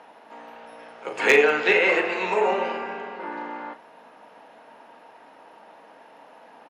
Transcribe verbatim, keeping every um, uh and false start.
a pale lead moon.